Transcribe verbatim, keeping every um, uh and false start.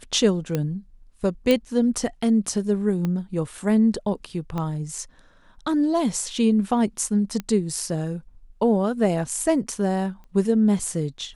children, forbid them to enter the room your friend occupies, unless she invites them to do so, or they are sent there with a message.